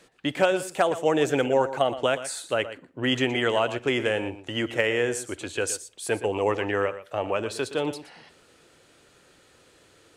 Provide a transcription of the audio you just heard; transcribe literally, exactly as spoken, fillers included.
Because California is in a more complex like region meteorologically than the U K is, which is just simple Northern Europe um, weather systems,